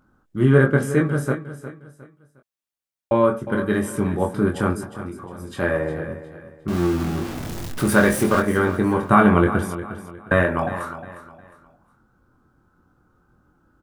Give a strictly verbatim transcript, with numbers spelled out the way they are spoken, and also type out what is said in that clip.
Vivere per sempre, sempre, sempre, sempre, sempre. Oh, ti perderesti un botto, cioè un sacco di cose, cioè... mm, tu saresti praticamente immortale, ma le persone... Eh no.